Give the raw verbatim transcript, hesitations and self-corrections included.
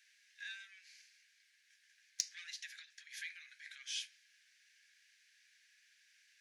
Um, well, it's difficult to put your finger on it because